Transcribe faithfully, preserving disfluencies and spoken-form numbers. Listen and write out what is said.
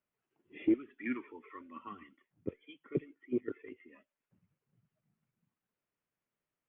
She was beautiful from behind, but he couldn't see her face yet.